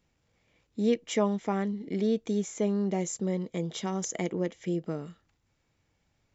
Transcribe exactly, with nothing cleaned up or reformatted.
Yip Cheong Fun Lee Ti Seng Desmond and Charles Edward Faber